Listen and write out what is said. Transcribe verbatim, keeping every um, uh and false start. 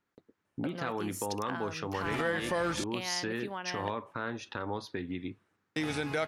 می توانی با من با شماره یک دو سه چهار پنج تماس بگیری؟